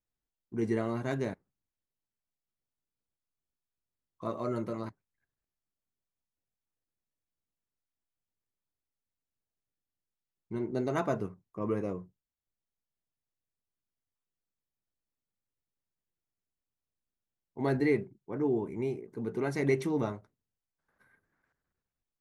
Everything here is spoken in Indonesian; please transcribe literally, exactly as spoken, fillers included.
Udah jarang olahraga. Kalau oh, nonton lah. Non- Nonton apa tuh? Kalau boleh tahu. Oh, Madrid. Waduh, ini kebetulan saya decul, Bang.